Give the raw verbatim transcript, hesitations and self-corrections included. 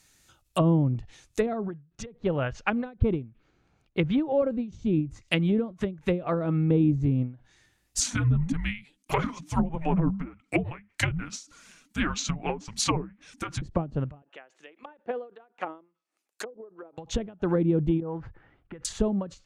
Owned. They are ridiculous. I'm not kidding. If you order these sheets and you don't think they are amazing, send them to me. I will throw them on her bed. Oh my goodness. They are so awesome. Sorry. That's a sponsor of the podcast today. my pillow dot com. Code word Rebel. Check out the radio deals. Get so much